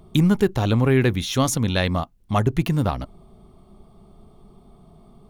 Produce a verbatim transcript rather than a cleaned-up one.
ഇന്നത്തെ തലമുറയുടെ വിശ്വാസമില്ലായ്മ മടുപ്പിക്കുന്നതാണ്.